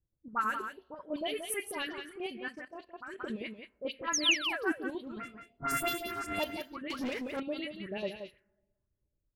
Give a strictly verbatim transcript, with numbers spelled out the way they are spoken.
बाद उन्नीस सौ चालीस के दशक के अंत में एक निरीक्षक के रूप में पुलिस में सम्मिलित हुआ।